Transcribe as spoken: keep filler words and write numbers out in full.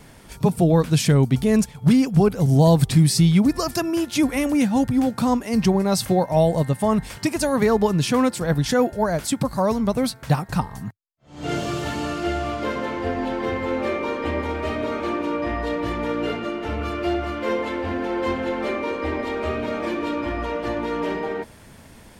Before the show begins, we would love to see you. We'd love to meet you, and we hope you will come and join us for all of the fun. Tickets are available in the show notes for every show or at super carlin brothers dot com.